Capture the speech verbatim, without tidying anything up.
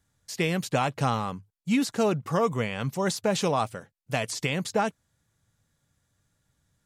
Stamps dot com. Use code PROGRAM for a special offer. That's Stamps dot com.